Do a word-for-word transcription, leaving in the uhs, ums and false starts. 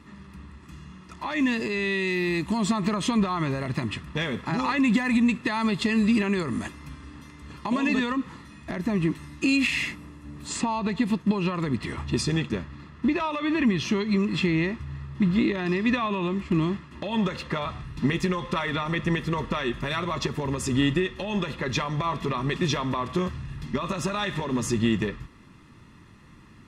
aynı e, konsantrasyon devam eder Ertemciğim. Evet. Yani aynı gerginlik devam edeceğine de inanıyorum ben. Ama Oldu. ne diyorum Ertemciğim? İş sahadaki futbolcularda bitiyor. Kesinlikle. Bir daha alabilir miyiz şu şeyi? Bir, yani bir daha alalım şunu. on dakika Metin Oktay, rahmetli Metin Oktay Fenerbahçe forması giydi. on dakika Can Bartu, rahmetli Can Bartu Galatasaray forması giydi.